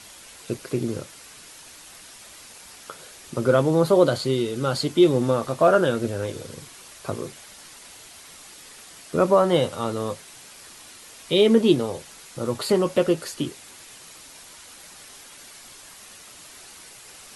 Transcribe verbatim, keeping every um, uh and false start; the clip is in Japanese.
スペック的には。まあ、グラボもそうだし、まあ シーピーユー もまあ関わらないわけじゃないよね。多分。グラボはね、あの、エーエムディー の ろくせんろっぴゃくエックスティー。